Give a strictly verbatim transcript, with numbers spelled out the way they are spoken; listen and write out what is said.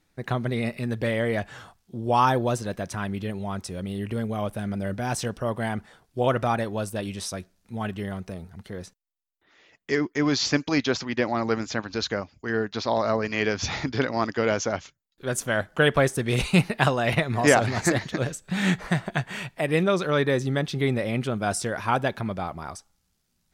the company in the Bay Area. Why was it at that time you didn't want to? I mean, you're doing well with them and their ambassador program. What about it was that you just like wanted to do your own thing? I'm curious. It it was simply just that we didn't want to live in San Francisco. We were just all L A natives and didn't want to go to S F. That's fair. Great place to be in L A. I'm also yeah. in Los Angeles. And in those early days, you mentioned getting the angel investor. How did that come about, Miles?